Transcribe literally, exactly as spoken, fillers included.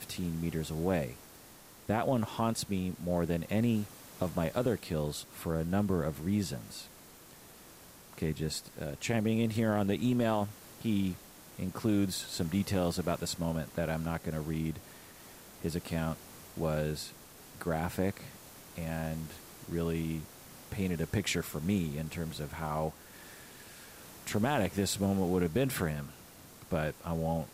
fifteen meters away. That one haunts me more than any of my other kills for a number of reasons. Okay, just uh, chiming in here on the email, he includes some details about this moment that I'm not going to read. His account was graphic and really painted a picture for me in terms of how traumatic this moment would have been for him. But I won't